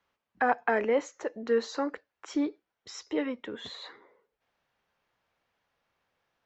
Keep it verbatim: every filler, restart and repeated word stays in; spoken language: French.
À à l'est de Sancti Spíritus.